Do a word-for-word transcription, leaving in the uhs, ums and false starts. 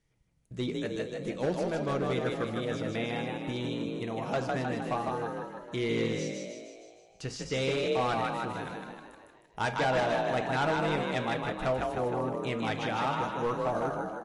The, the, the, the ultimate motivator for me as a man, being, you know, a husband and father, is to stay on it for them. I've got to, like, not only am I propelled forward in my job, work hard,